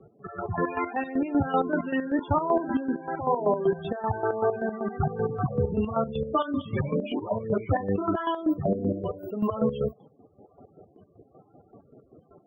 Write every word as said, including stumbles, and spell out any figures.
hanging out the village houses for a child. Much fun she was a battleground, but the much